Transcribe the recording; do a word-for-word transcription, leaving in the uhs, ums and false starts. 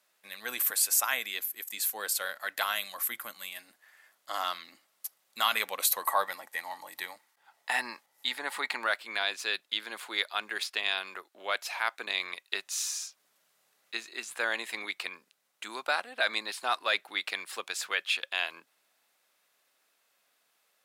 and really for society if, if these forests are, are dying more frequently and um, not able to store carbon like they normally do. And even if we can recognize it, even if we understand what's happening, it's is is there anything we can do about it? I mean, it's not like we can flip a switch and